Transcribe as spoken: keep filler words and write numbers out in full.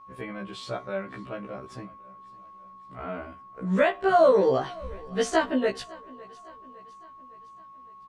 You think they just sat there and complained about the team? Uh. Red Bull! Verstappen looked